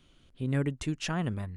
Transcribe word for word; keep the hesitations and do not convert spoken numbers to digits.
He noted two Chinamen